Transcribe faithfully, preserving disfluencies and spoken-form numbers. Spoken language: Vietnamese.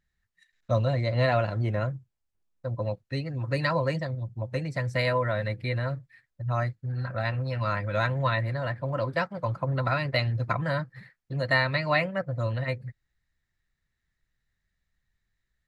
Còn có thời gian ở đâu làm gì nữa. Xong còn một tiếng một tiếng nấu, một tiếng săn một, một tiếng đi săn sale rồi này kia nữa. Thì thôi đồ ăn như ngoài, mà đồ ăn ngoài thì nó lại không có đủ chất, nó còn không đảm bảo an toàn thực phẩm nữa. Những người ta mấy quán đó thường thường nó hay